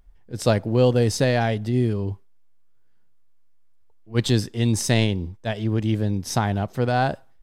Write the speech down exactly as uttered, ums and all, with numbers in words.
It's like, will they say I do? Which is insane that you would even sign up for that.